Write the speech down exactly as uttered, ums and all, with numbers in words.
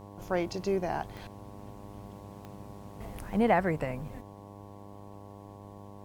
afraid to do that. I need everything.